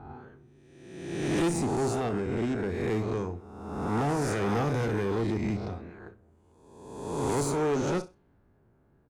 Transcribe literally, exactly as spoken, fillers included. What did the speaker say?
Ty si poznáme príbeh tejto naozaj nádhernej lode Titan. Vo svojom čase